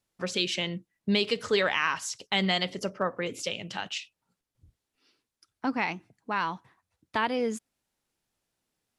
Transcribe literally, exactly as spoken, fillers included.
conversation, make a clear ask, and then if it's appropriate, stay in touch. Okay. Wow. That is